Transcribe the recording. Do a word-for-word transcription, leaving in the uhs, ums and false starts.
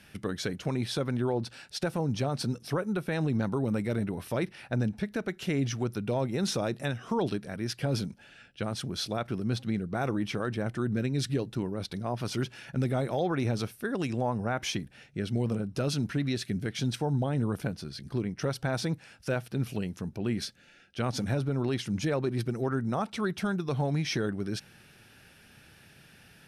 say twenty-seven-year-old Stephone Johnson threatened a family member when they got into a fight and then picked up a cage with the dog inside and hurled it at his cousin. Johnson was slapped with a misdemeanor battery charge after admitting his guilt to arresting officers, and the guy already has a fairly long rap sheet. He has more than a dozen previous convictions for minor offenses, including trespassing, theft, and fleeing from police. Johnson has been released from jail, but he's been ordered not to return to the home he shared with his